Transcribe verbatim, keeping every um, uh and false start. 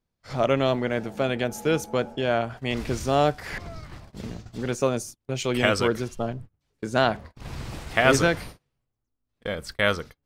I don't know how I'm gonna defend against this, but yeah, I mean, Kazakh. I'm gonna sell this special unit towards this nine. Kazakh. Kazakh. Yeah, it's Kazakh.